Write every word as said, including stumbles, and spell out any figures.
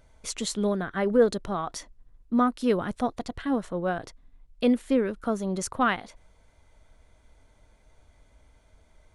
Mistress Lorna, I will depart. Mark you, I thought that a powerful word, in fear of causing disquiet.